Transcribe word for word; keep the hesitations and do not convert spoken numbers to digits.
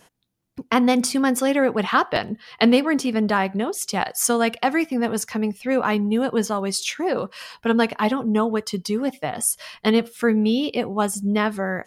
And then two months later, it would happen. And they weren't even diagnosed yet. So like everything that was coming through, I knew it was always true. But I'm like, I don't know what to do with this. And it, for me, it was never